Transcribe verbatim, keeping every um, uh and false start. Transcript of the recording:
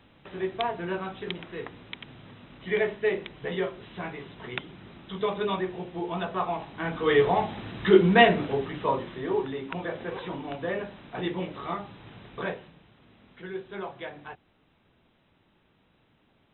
ne percevaient pas de leur infirmité, qu'ils restaient d'ailleurs sains d'esprit, tout en tenant des propos en apparence incohérents, que même au plus fort du fléau, les conversations mondaines allaient bon train, bref, que le seul organe